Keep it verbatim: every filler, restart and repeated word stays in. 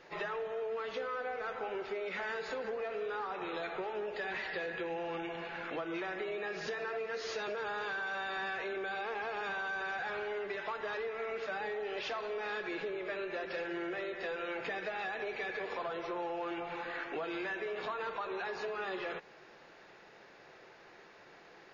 وجعل لكم فيها سبلا لعلكم تهتدون والذي نزل من السماء ماء بقدر فأنشرنا به بلدة ميتا كذلك تخرجون والذي خلق الأزواج